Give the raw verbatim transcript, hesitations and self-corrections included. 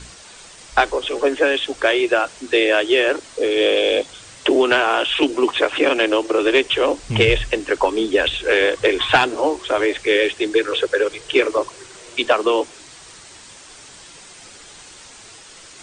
a consecuencia de su caída de ayer, eh, tuvo una subluxación en hombro derecho, que es, entre comillas, eh, el sano. Sabéis que este invierno se operó el izquierdo y tardó